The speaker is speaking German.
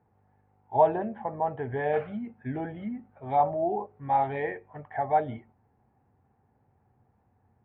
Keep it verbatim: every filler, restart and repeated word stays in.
Rollen von Monteverdi, Lully, Rameau, Marais und Cavalli.